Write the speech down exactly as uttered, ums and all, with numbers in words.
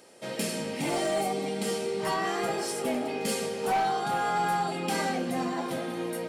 Hey, I spent all my life